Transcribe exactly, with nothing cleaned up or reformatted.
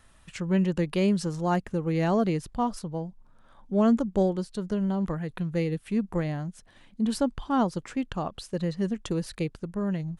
to render their games as like the reality as possible, one of the boldest of their number had conveyed a few brands into some piles of treetops that had hitherto escaped the burning.